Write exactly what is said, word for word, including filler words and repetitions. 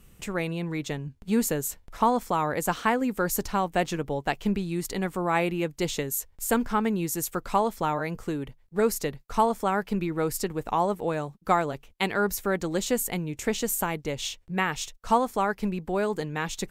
Mediterranean region. Uses. Cauliflower is a highly versatile vegetable that can be used in a variety of dishes. Some common uses for cauliflower include roasted. Cauliflower can be roasted with olive oil, garlic, and herbs for a delicious and nutritious side dish. Mashed. Cauliflower can be boiled and mashed to